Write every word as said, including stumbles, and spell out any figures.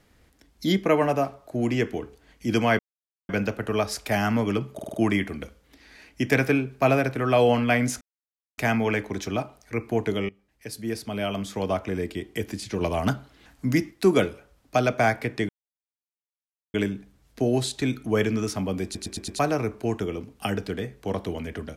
ഈ പ്രവണത കൂടിയപ്പോൾ ഇതുമായി ബന്ധപ്പെട്ടുള്ള സ്കാമുകളും കൂടിയിട്ടുണ്ട്. ഇത്തരത്തിൽ പലതരത്തിലുള്ള ഓൺലൈൻ സ്കാമുകളെക്കുറിച്ചുള്ള റിപ്പോർട്ടുകൾ എസ് ബി എസ് മലയാളം ശ്രോതാക്കളിലേക്ക് എത്തിച്ചിട്ടുള്ളതാണ്. വിത്തുകൾ പല പാക്കറ്റുകളിൽ പോസ്റ്റിൽ വരുന്നത് സംബന്ധിച്ച് പല റിപ്പോർട്ടുകളും അടുത്തിടെ പുറത്തു വന്നിട്ടുണ്ട്.